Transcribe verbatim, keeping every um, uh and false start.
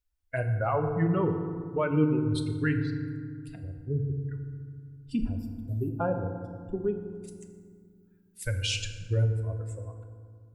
And now you know why little Mister Greenslade cannot wink at you. He hasn't any eyelid to wink. Finished Grandfather Frog.